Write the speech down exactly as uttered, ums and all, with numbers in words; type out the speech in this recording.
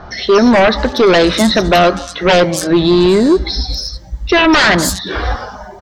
Hear more speculations about red reviews? Germanus.